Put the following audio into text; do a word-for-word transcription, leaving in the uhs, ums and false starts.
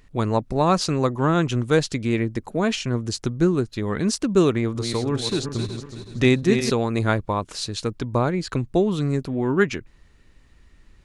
When Laplace and Lagrange investigated the question of the stability or instability of the solar system, they did so on the hypothesis that the bodies composing it were rigid.